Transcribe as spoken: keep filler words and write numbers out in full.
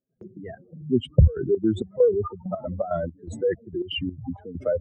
Yeah. Which part? There's a part with the bottom bond because that could issue between five